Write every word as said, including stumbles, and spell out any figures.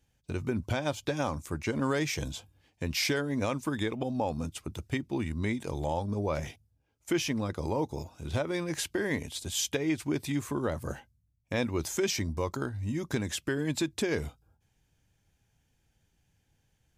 that have been passed down for generations, and sharing unforgettable moments with the people you meet along the way. Fishing like a local is having an experience that stays with you forever. And with Fishing Booker, you can experience it too.